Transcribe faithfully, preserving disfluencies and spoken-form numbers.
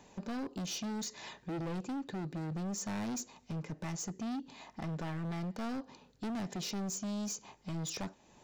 issues relating to building size and capacity, environmental inefficiencies, and structural